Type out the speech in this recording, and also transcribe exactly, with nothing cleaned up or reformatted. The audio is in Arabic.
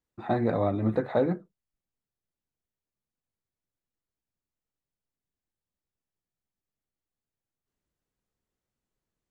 حاجة أو علمتك حاجة؟